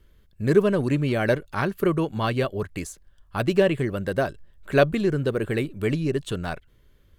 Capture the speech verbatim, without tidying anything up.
நிறுவன உரிமையாளர் ஆல்ஃபிரடோ மாயா ஓர்டிஸ், அதிகாரிகள் வந்ததால் கிளப்பில் இருந்தவர்களை வெளியேறச் சொன்னார்.